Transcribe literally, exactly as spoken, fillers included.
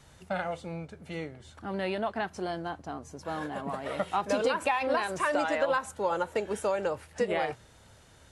thousand views. Oh no, you're not going to have to learn that dance as well now, are you? After no, you did last, Gangnam last time Style. You did the last one, I think we saw enough, didn't yeah. we?